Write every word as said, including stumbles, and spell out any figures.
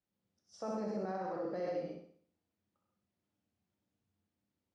Something's the matter with the baby.